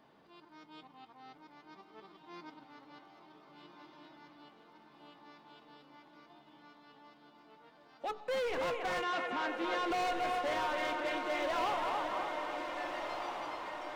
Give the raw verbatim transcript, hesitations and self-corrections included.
ਉੱਤੀ ਹੱਥਾਂ ਸਾਂਝੀਆਂ ਲੋਕ ਸਿਆਣੇ ਕਹਿੰਦੇ ਆ